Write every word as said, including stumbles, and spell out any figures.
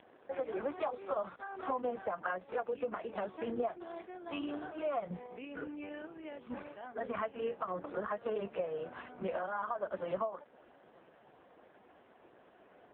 那个也会掉色。后面想吧，要不就买一条新链，新链，而且还可以保值，还可以给女儿啊或者儿子以后。